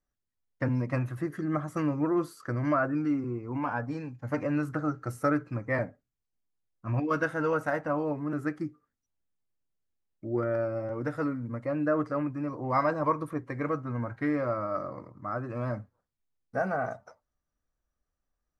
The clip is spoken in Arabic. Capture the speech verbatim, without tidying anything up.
كان كان في في فيلم حسن ومرقص، كان هم قاعدين بي هم قاعدين، ففجأة الناس دخلت كسرت مكان. اما هو دخل هو ساعتها، هو ومنى زكي، و... ودخلوا المكان ده وتلاقوهم الدنيا، وعملها برضو في التجربة الدنماركية مع عادل إمام. لا أنا